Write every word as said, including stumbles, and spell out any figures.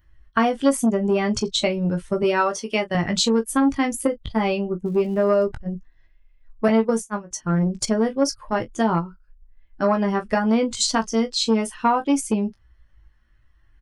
I have listened in the antechamber for the hour together, and she would sometimes sit playing with the window open, when it was summer-time, till it was quite dark, and when I have gone in to shut it, she has hardly seemed